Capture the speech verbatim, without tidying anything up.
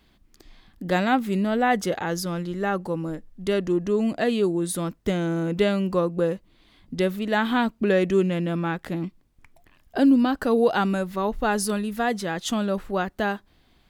Galamvinɔ la dze azɔli la gɔme ɖe ɖoɖo ŋu eye wòzɔ tẽe ɖe ŋgɔgbe. Ɖevi la hã kplɔe ɖo nenema ke. Enumake wo ame eveawo ƒe azɔli va dze atsyɔ̃ le ƒua ta.